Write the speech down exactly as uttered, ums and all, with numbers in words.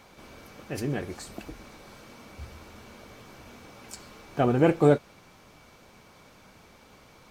Esimerkiksi. Tämmöinen verkkohyökkäys